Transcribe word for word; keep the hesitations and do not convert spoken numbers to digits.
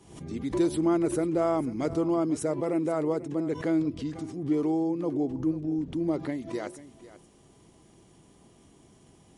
dibite sumana sanda matano amisa baranda alwati banda kan kitufu bero na gobudumbu tuma kan itiyasa